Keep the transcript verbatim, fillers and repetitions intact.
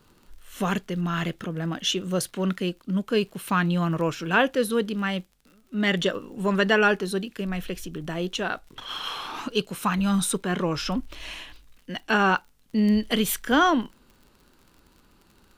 foarte mare problemă și vă spun că e, nu că e cu fanion roșu. La alte zodii mai merge, vom vedea la alte zodii că e mai flexibil, dar aici e cu fanion super roșu. Uh, riscăm